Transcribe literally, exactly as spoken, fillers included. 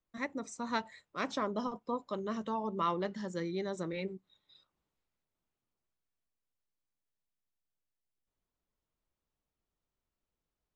الأمهات نفسها ما عادش عندها الطاقة إنها تقعد مع أولادها زينا زمان.